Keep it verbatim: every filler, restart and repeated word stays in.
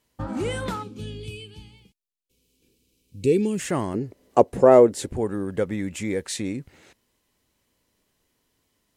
Dave Marchand, a proud supporter of W G X C,